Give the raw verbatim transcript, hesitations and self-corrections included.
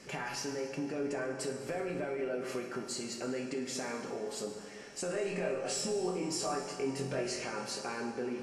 cast, and they can go down to very, very low frequencies, and they do sound awesome. So there you go, a small insight into bass cabs, and believe